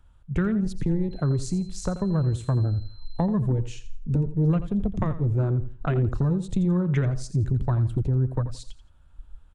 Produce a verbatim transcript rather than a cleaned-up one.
During this period, I received several letters from her, all of which, though reluctant to part with them, I enclosed to your address in compliance with your request.